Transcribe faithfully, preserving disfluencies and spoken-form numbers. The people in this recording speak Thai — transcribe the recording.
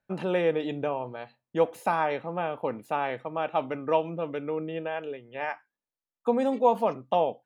ทะเลในอินดอร์ไหมยกทรายเข้ามาขนทรายเข้ามาทำเป็นร่มทำเป็นนู่นนี่นั่นอะไรเงี้ยก็ไม่ต้องกลัวฝนตก